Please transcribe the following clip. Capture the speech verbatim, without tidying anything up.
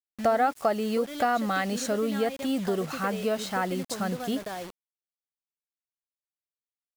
तर कलियुगका मानिसहरू यति दुर्भाग्यशाली छन् कि